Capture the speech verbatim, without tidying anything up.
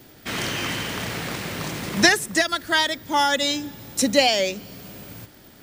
This Democratic Party today